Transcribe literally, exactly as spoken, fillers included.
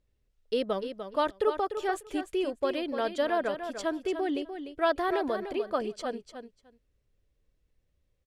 ଏବଂ କର୍ତ୍ତୃପକ୍ଷ ସ୍ଥିତି ଉପରେ ନଜର ରଖିଛନ୍ତି ବୋଲି ପ୍ରଧାନମନ୍ତ୍ରୀ କହିଛନ୍ତି ।